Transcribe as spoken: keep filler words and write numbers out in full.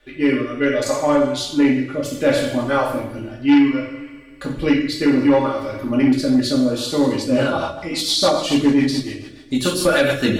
you, and I realised that I was leaning across the desk with my mouth open, and you were completely still with your mouth open when he was telling me some of those stories there. Yeah. It's such a good interview. He talks about everything.